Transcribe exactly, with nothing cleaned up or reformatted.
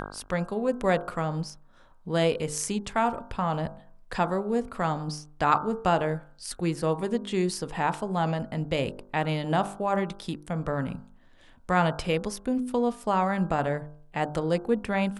Sprinkle with breadcrumbs, lay a sea trout upon it, cover with crumbs, dot with butter, squeeze over the juice of half a lemon and bake, adding enough water to keep from burning. Brown a tablespoonful of flour in butter, add the liquid drained